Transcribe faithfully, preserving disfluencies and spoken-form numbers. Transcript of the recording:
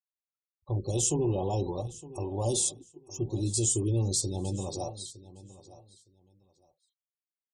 Com que és soluble a l'aigua, el guaix s'utilitza sovint en l'ensenyament de les arts.